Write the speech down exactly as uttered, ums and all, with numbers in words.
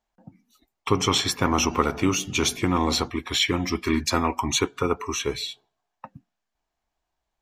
Tots els sistemes operatius gestionen les aplicacions utilitzant el concepte de procés.